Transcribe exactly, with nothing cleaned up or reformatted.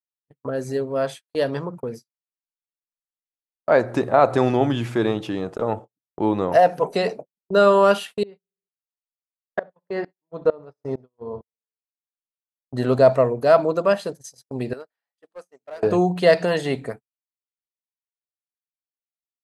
mas eu acho que é a mesma coisa. Ah, é te ah, tem um nome diferente aí então? Ou não? É, porque não, eu acho que é porque mudando, assim, do de lugar pra lugar, muda bastante essas comidas, né. Tipo assim, pra tu, É. o que é canjica?